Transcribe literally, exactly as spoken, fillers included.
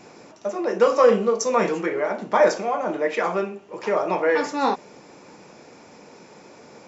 I thought like those not so now you don't bake right? Buy a small one, the electric oven okay what, not very. How small?